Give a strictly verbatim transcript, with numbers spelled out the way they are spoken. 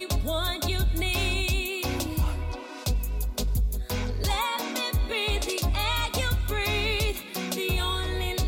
one you need. Let me breathe the air you breathe, the only